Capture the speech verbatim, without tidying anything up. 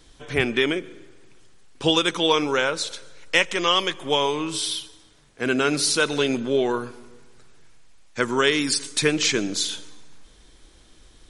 pandemic, political unrest, economic woes, and an unsettling war have raised tensions